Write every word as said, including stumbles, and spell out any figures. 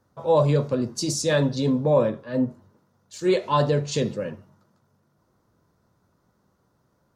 Ohio politician Jim Boyle, and three other children.